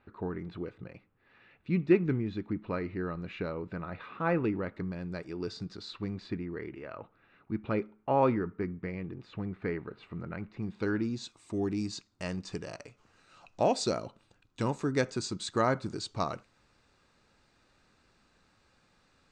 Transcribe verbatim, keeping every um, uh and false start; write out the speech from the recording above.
recordings with me. If you dig the music we play here on the show, then I highly recommend that you listen to Swing City Radio. We play all your big band and swing favorites from the nineteen thirties, forties, and today. Also, don't forget to subscribe to this pod.